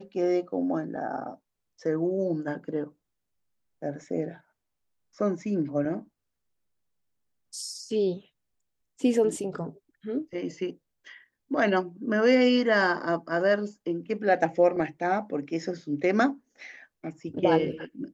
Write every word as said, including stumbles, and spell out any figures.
quedé como en la segunda, creo. Tercera. Son cinco, ¿no? Sí, sí, son cinco. Uh-huh. Sí, sí. Bueno, me voy a ir a, a, a ver en qué plataforma está, porque eso es un tema. Así que vale.